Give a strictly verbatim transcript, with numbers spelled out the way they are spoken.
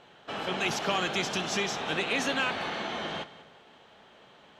from this kind of distances, and it isn't a